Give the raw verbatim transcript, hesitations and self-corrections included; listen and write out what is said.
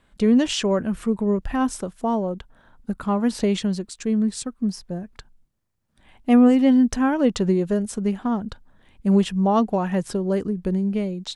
During the short and frugal repast that followed, the conversation was extremely circumspect, and related entirely to the events of the hunt, in which Magua had so lately been engaged.